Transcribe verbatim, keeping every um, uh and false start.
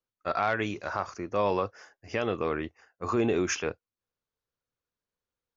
a Airí, a Theachtaí Dála, a Cheanadóirí, a Dhaoine Uaisle